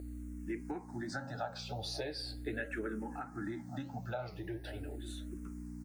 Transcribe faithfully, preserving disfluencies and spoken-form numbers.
L'époque où les interactions cessent est naturellement appelée découplage des neutrinos.